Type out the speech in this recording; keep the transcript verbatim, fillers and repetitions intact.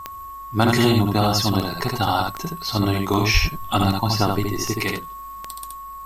Malgré une opération de la cataracte, son œil gauche en a conservé des séquelles.